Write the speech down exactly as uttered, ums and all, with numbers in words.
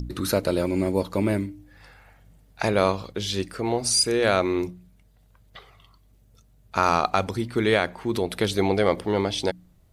Et tout ça, t'as l'air d'en avoir quand même. Alors, j'ai commencé à, à, à bricoler, à coudre. En tout cas, j'ai demandé ma première machine à